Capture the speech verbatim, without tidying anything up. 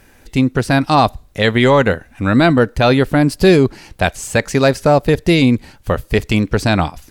fifteen percent off every order. And remember, tell your friends too, that's Sexy Lifestyle fifteen for fifteen percent off.